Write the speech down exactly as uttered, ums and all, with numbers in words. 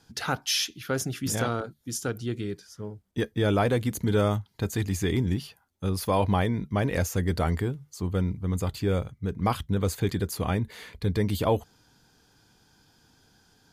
Touch. Ich weiß nicht, wie es ja. da, wie es da dir geht. So. Ja, ja, leider geht's mir da tatsächlich sehr ähnlich. Also es war auch mein mein erster Gedanke. So wenn wenn man sagt hier mit Macht, ne, was fällt dir dazu ein? Dann denke ich auch